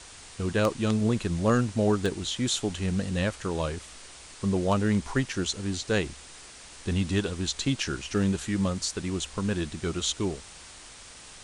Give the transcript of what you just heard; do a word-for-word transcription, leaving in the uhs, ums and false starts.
No doubt young Lincoln learned more that was useful to him in afterlife from the wandering preachers of his day than he did of his teachers during the few months that he was permitted to go to school.